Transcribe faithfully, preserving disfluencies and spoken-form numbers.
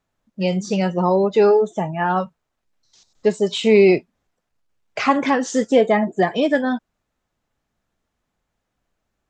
年轻的时候就想要就是去看看世界这样子啊，因为真的